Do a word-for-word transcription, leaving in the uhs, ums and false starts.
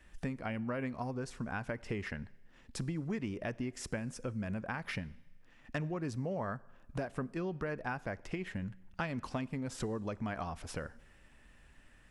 Think I am writing all this from affectation, to be witty at the expense of men of action. And what is more, that from ill-bred affectation I am clanking a sword like my officer.